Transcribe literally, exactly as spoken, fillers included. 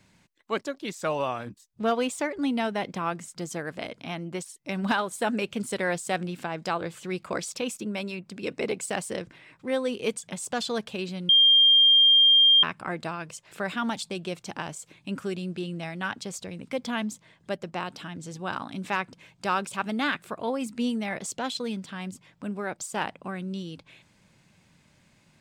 What took you so long? Well, we certainly know that dogs deserve it. And this, and while some may consider a seventy-five dollars three-course tasting menu to be a bit excessive, really it's a special occasion back our dogs for how much they give to us, including being there not just during the good times, but the bad times as well. In fact, dogs have a knack for always being there, especially in times when we're upset or in need.